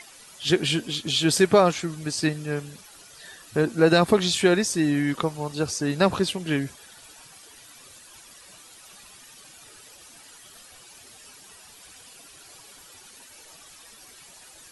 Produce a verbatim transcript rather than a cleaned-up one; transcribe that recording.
Je, je, je je sais pas, hein, je, mais c'est une. euh, La dernière fois que j'y suis allé, c'est comment dire, c'est une impression que j'ai eue.